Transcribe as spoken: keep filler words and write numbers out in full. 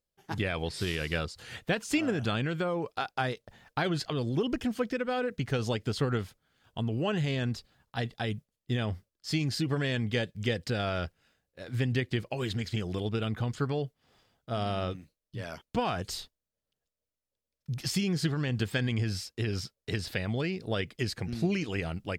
Yeah, we'll see, I guess. That scene uh, in the diner, though, I, I I was I was a little bit conflicted about it because, like, the sort of, on the one hand, I, I you know, seeing Superman get get uh, vindictive always makes me a little bit uncomfortable. Uh, mm, yeah. But seeing Superman defending his his his family, like, is completely mm. on like